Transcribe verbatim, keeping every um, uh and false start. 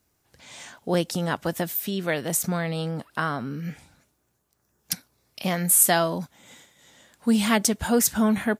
waking up with a fever this morning. Um, and so we had to postpone her